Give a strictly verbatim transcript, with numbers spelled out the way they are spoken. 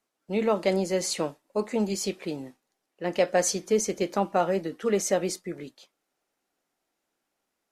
Nulle organisation, aucune discipline ; l'incapacité s'était emparée de tous les services publics.